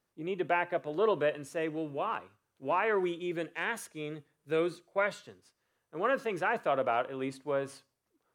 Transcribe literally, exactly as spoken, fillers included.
you need to back up a little bit and say, well, why? Why are we even asking those questions? And one of the things I thought about, at least, was,